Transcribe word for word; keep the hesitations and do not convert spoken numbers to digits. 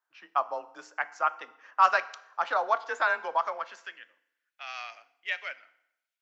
about this exact thing. I was like, I should have watched this and then go back and watch this thing, you know. Uh, yeah, go ahead now.